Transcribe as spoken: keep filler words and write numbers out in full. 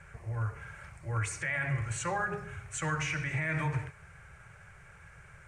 or, or stand with a sword. Swords should be handled